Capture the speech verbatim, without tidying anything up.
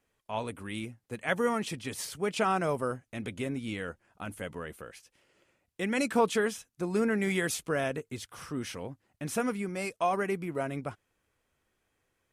all agree that everyone should just switch on over and begin the year on February first. In many cultures, the Lunar New Year spread is crucial, and some of you may already be running behind.